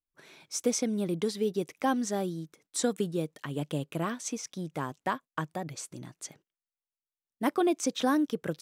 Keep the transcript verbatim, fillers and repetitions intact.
jste se měli dozvědět, kam zajít, co vidět a jaké krásy skýtá ta a ta destinace. Nakonec se články pro